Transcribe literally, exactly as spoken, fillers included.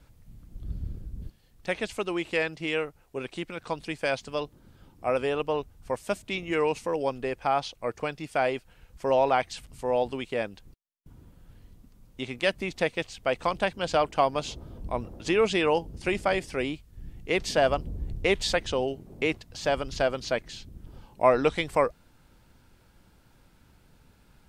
Tickets for the weekend here with the Keeping It Country Festival are available for fifteen euros for a one-day pass or twenty-five for all acts for all the weekend. You can get these tickets by contacting myself, Thomas, on zero zero three five three eight seven eight six zero eight seven seven six or looking for